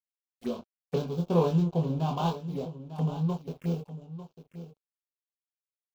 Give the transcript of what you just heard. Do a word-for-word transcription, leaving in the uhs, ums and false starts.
Pero entonces te lo venden como una magia, como un no sé qué, como un no sé qué.